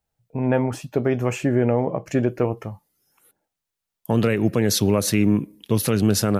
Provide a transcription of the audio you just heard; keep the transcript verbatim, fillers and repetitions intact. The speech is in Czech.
Nemusí to být vaší vinou a přijdete o to. Ondrej, úplne súhlasím. Dostali sme sa na